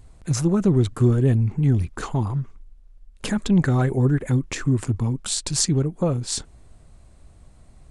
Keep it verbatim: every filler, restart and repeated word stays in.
As the weather was good and nearly calm, Captain Guy ordered out two of the boats to see what it was.